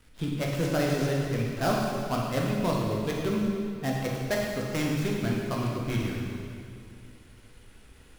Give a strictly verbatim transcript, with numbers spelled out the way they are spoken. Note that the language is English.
He exercises it himself on every possible victim and expects the same treatment from a superior.